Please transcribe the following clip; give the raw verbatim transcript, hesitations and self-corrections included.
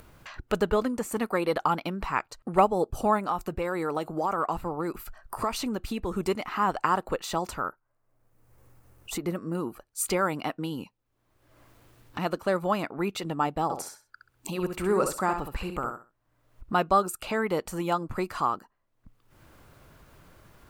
But the building disintegrated on impact, rubble pouring off the barrier like water off a roof, crushing the people who didn't have adequate shelter. She didn't move, staring at me. I had the clairvoyant reach into my belt. He withdrew a scrap of paper. My bugs carried it to the young precog.